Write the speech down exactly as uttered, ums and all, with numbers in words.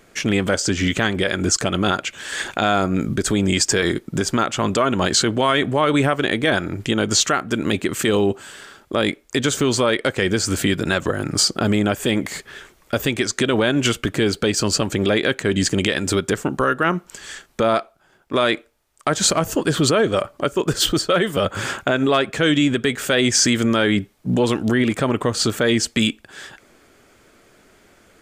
emotionally invested as you can get in this kind of match um, between these two, this match on Dynamite. So why why are we having it again? You know, the strap didn't make it feel like, it just feels like, okay, this is the feud that never ends. I mean, I think I think it's going to end just because based on something later, Cody's going to get into a different program. But like, I just, I thought this was over. I thought this was over. And like Cody, the big face, even though he wasn't really coming across as a face, beat